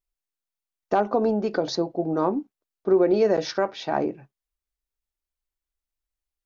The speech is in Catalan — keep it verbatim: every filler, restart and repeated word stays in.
Tal com indica el seu cognom, provenia de Shropshire.